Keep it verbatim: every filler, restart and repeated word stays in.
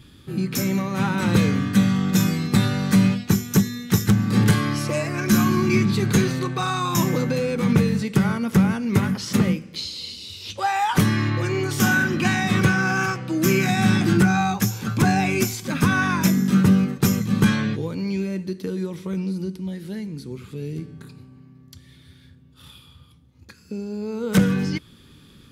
You came alive. Said, go get your crystal ball. Well, babe, I'm busy trying to find my snakes. Well, when the sun came up, we had no place to hide. When you had to tell your friends that my fangs were fake. 'Cause